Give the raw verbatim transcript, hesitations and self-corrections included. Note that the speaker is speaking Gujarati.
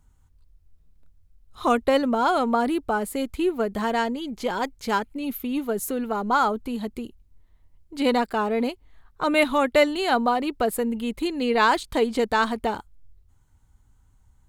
હોટલમાં અમારી પાસેથી વધારાની જાતજાતની ફી વસૂલવામાં આવતી હતી, જેના કારણે અમે હોટલની અમારી પસંદગીથી નિરાશ થઈ જતા હતા.